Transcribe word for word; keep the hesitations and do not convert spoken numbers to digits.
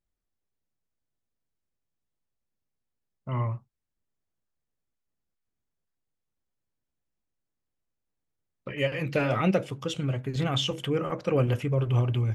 اه. يعني انت عندك في القسم مركزين على السوفت وير اكتر ولا في برضه هاردوير؟